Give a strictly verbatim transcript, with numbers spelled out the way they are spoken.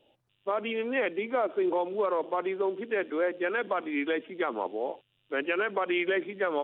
ပါတီနဲ့အဓိကစိန်ခေါ်မှုကတော့ပါတီစုံဖြစ်တဲ့အတွက်ကျန်တဲ့ပါတီတွေလည်းရှိကြမှာပေါ့ကျန်တဲ့ပါတီတွေလည်းရှိကြမှာ